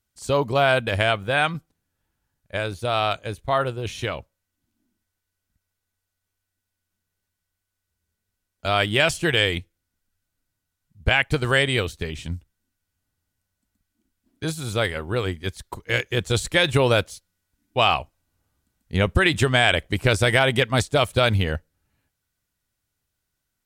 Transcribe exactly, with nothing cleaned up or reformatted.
So glad to have them as uh, as part of this show. Uh, yesterday, back to the radio station. This is like a really, it's it's a schedule that's, wow, you know, pretty dramatic because I got to get my stuff done here.